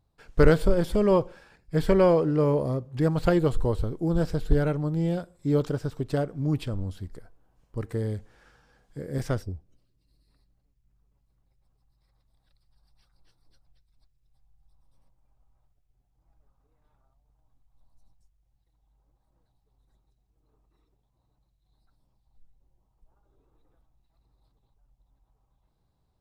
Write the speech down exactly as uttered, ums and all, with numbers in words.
Pero eso, eso lo, eso lo, lo, ah, digamos, hay dos cosas. Una es estudiar armonía y otra es escuchar mucha música, porque eh, es así.